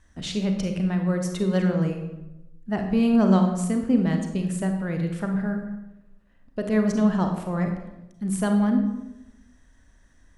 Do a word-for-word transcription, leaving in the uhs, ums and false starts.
She had taken my words too literally, that being alone simply meant being separated from her. But there was no help for it, and someone,